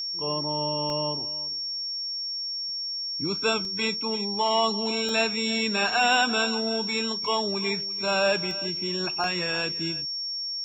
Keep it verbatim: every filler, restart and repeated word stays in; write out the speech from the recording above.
قرار. يثبت الله الذين آمنوا بالقول الثابت في الحياة